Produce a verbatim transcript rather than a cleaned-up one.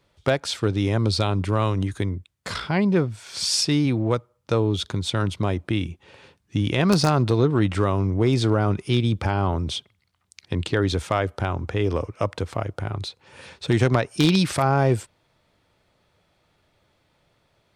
Specs for the Amazon drone, you can kind of see what those concerns might be. The Amazon delivery drone weighs around eighty pounds and carries a five pound payload, up to five pounds. So you're talking about eighty-five